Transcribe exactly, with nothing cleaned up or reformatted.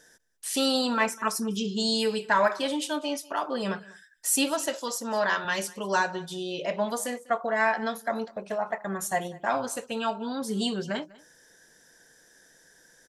Sim, mais próximo de rio e tal. Aqui a gente não tem esse problema. Se você fosse morar mais pro lado de. É bom você procurar não ficar muito com aquele lá pra Camaçari e tal. Você tem alguns rios, né?